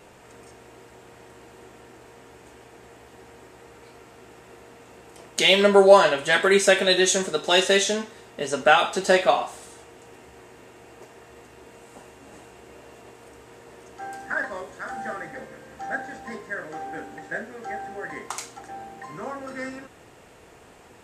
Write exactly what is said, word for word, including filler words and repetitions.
Game number one of Jeopardy! Second Edition for the PlayStation is about to take off. Hi folks, I'm Johnny Gilbert. Let's just take care of a little business, then we'll get to our game. Normal game.